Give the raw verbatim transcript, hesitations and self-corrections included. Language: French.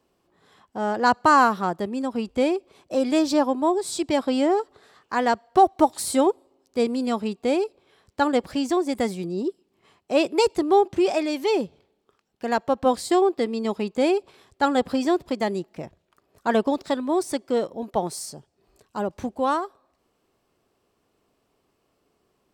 euh, la part de minorités est légèrement supérieure à la proportion des minorités dans les prisons aux États-Unis et nettement plus élevée que la proportion de minorités dans les prisons britanniques. Alors, contrairement à ce qu'on pense. Alors, pourquoi ?